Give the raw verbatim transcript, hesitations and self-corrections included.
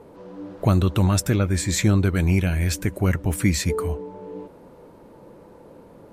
cuando tomaste la decisión de venir a este cuerpo físico.